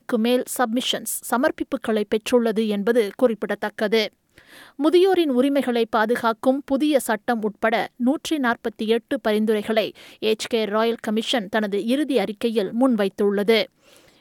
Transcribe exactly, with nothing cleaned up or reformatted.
மேல் சப்மிஷன்ஸ் சமர்ப்பிப்புகளை பெற்றுள்ளது என்பது குறிப்பிடத்தக்கது. முதியோரின் உரிமைகளை பாதுகாக்கும் புதிய சட்டம் உட்பட நூற்றி நாற்பத்தி எட்டு பரிந்துரைகளை ஏஜ் கேர் ராயல் கமிஷன் தனது இறுதி அறிக்கையில் முன்வைத்துள்ளது.